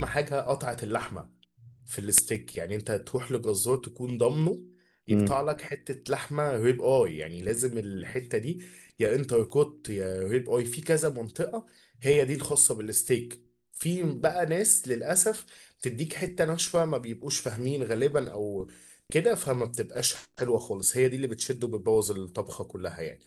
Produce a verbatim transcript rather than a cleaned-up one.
حاجه قطعه اللحمه في الستيك. يعني انت تروح لجزار تكون ضامنه يقطع امم لك حته لحمه ريب اي، يعني لازم الحته دي يا انتركوت يا ريب اي في كذا منطقه، هي دي الخاصه بالستيك. في بقى ناس للاسف تديك حته ناشفه، ما بيبقوش فاهمين غالبا او كده، فما بتبقاش حلوه خالص، هي دي اللي بتشد وبتبوظ الطبخه كلها يعني.